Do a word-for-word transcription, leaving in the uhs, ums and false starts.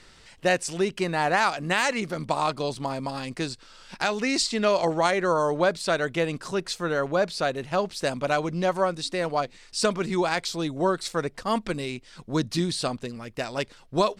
that's leaking that out. And that even boggles my mind, because at least, you know, a writer or a website are getting clicks for their website. It helps them. But I would never understand why somebody who actually works for the company would do something like that. Like, what